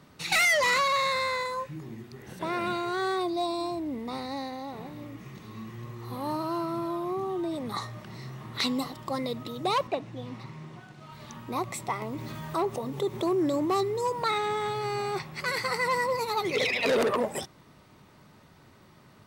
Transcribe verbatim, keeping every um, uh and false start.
Hello! Silent night. Holy no. I'm not gonna do that again. Next time, I'm going to do Numa Numa.